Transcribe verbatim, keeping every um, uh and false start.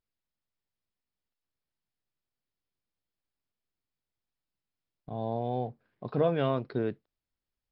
어, 어, 그러면 그